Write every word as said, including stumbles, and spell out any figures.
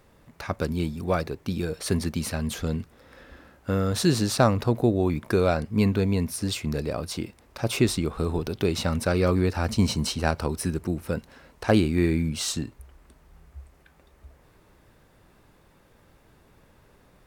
他本业以外的第二甚至第三春。呃，事实上，透过我与个案面对面咨询的了解，他确实有合伙的对象在邀约他进行其他投资的部分，他也跃跃欲试。